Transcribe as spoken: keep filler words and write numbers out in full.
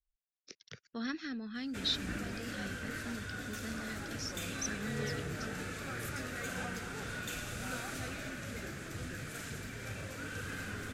با هم هماهنگ بشیم. ولی حقیقت اینه که تو ذهن هر کس زمان نمی‌گذره.